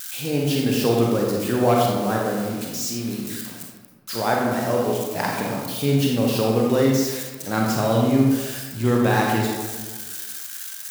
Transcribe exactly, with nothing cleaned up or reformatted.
hinging the shoulder blades. If you're watching the live right now, you can see me driving my elbows back and I'm hinging those shoulder blades. And I'm telling you, your back is